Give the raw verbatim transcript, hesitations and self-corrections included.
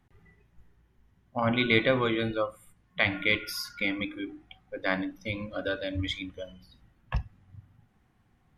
Only later versions of tankettes came equipped with anything other than machine guns.